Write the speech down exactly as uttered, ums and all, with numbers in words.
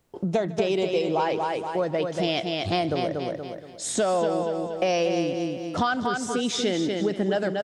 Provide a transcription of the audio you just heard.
their day-to-day life or they can't handle it. So a conversation with another